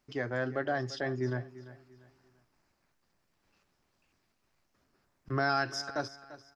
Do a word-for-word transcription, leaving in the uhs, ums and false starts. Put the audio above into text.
किया था Albert Einstein जी ने। मैं आर्ट्स का